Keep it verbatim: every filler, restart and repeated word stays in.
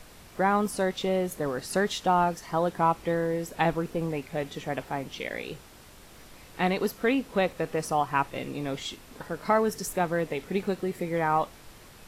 ground searches, there were search dogs, helicopters, everything they could to try to find Sherry. And it was pretty quick that this all happened. You know, she, her car was discovered. They pretty quickly figured out